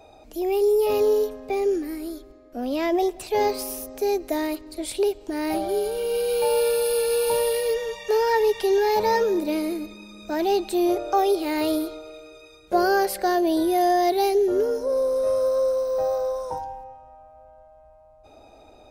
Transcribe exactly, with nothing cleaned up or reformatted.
De vil hjelpe meg, og jeg vil trøste deg, så slipp meg inn. Nå har vi kun hverandre, bare du og jeg. Hva skal vi gjøre nå?